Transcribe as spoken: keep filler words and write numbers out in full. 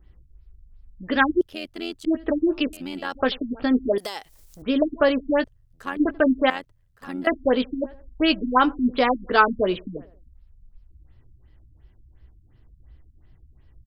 ग्रामीण खेतरें च त्र'ऊं किस्में दा प्रशासन चलदा ऐ, जिला परिशद, खंड पंचैत, खंडत परिशद ते ग्राम पंचैत ग्राम परिशद।